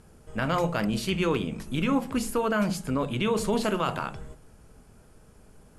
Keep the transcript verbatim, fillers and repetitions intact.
長岡西病院医療福祉相談室の医療ソーシャルワーカー。